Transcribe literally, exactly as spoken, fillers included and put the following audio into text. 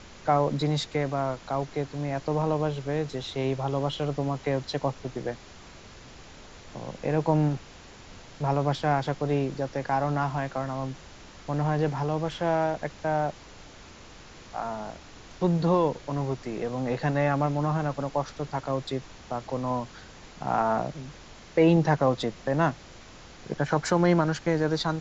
Cow জিনিসকে বা কাউকে তুমি এত ভালোবাসবে যে সেই ভালোবাসাটা তোমাকে হচ্ছে কষ্ট দিবে। তো এরকম ভালোবাসা আশা করি যাতে কারো না হয়, কারণ আমার মনে হয় যে ভালোবাসা একটা আহ শুদ্ধ অনুভূতি, এবং এখানে আমার মনে হয় না কোনো কষ্ট থাকা উচিত বা কোনো আহ পেইন থাকা উচিত, তাই না? এটা সবসময় মানুষকে যাতে শান্তি